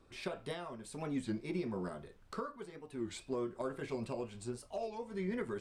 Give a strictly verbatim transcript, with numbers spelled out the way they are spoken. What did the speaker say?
shut down if someone used an idiom around it. Kirk was able to explode artificial intelligences all over the universe